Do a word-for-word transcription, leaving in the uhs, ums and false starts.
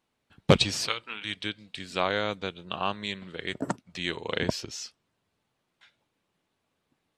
But he certainly didn't desire that an army invade the oasis.